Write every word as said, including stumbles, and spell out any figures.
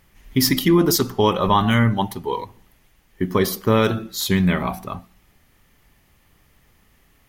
He secured the support of Arnaud Montebourg, who placed third soon thereafter.